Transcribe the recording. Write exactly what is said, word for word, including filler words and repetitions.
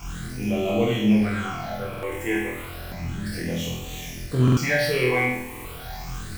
la labor y no me la tierra, en este caso. Como decía, eso de